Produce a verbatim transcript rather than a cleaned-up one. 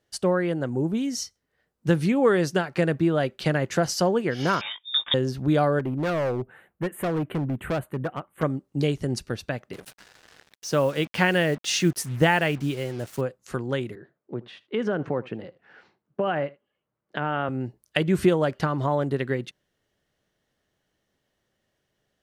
story in the movies, the viewer is not going to be like, can I trust Sully or not? Because we already know that Sully can be trusted from Nathan's perspective. So it kind of shoots that idea in the foot for later, which is unfortunate. But um, I do feel like Tom Holland did a great job.